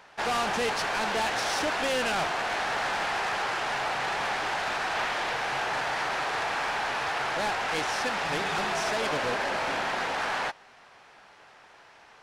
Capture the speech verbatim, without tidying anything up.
Advantage, and that should be enough. That is simply unsavable.